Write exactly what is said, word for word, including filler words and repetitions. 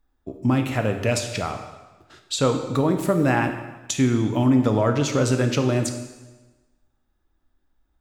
Mike had a desk job. So going from that to owning the largest residential landscape